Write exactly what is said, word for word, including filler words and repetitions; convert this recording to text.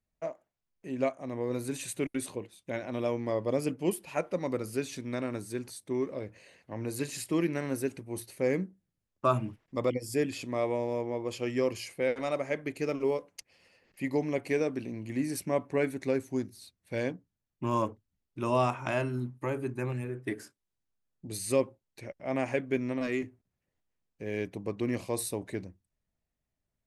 لا لا، انا ما بنزلش ستوريز خالص. يعني انا لو ما بنزل بوست حتى ما بنزلش ان انا نزلت ستوري، يعني ما بنزلش ستوري ان انا نزلت بوست، فاهم؟ فاهمك. ما بنزلش، ما, ما, ما بشيرش، فاهم؟ انا بحب كده اللي هو في جملة كده بالانجليزي اسمها private life wins، فاهم؟ اه، اللي هو الحياة البرايفت دايما هي اللي بتكسب. بالظبط. انا احب ان انا ايه، إيه تبقى الدنيا خاصة وكده.